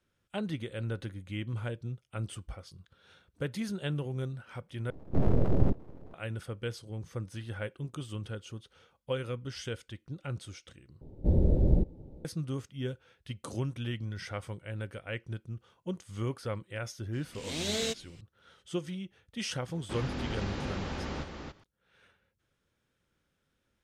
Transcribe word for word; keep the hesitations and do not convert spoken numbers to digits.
an die geänderte Gegebenheiten anzupassen. Bei diesen Änderungen habt ihr eine Verbesserung von Sicherheit und Gesundheitsschutz eurer Beschäftigten anzustreben. Stattdessen dürft ihr die grundlegende Schaffung einer geeigneten und wirksamen Erste-Hilfe-Organisation sowie die Schaffung sonstiger Notfallmaßnahmen